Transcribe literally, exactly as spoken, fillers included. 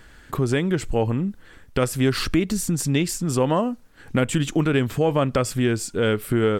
Cousin gesprochen, dass wir spätestens nächsten Sommer, natürlich unter dem Vorwand, dass wir es äh, für